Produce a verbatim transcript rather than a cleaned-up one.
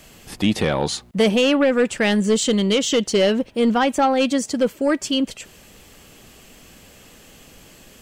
Details. The Hay River Transition Initiative invites all ages to the fourteenth